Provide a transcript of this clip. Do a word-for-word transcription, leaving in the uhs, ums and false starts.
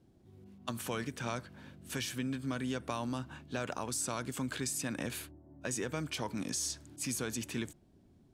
Am Folgetag verschwindet Maria Baumer laut Aussage von Christian F., als er beim Joggen ist. Sie soll sich telefonieren.